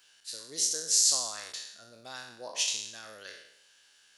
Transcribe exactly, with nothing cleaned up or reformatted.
So Rista sighed, and the man watched him narrowly.